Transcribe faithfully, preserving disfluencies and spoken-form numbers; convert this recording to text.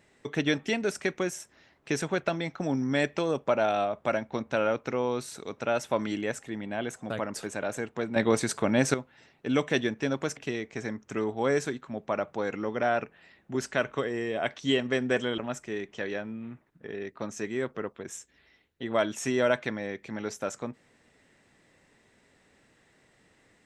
Lo que yo entiendo es que pues que eso fue también como un método para, para encontrar a otros, otras familias criminales, como para Exacto. empezar a hacer pues negocios con eso. Es lo que yo entiendo pues que, que se introdujo eso y como para poder lograr buscar co- eh, a quién venderle las armas que, que habían eh, conseguido, pero pues igual sí, ahora que me, que me lo estás contando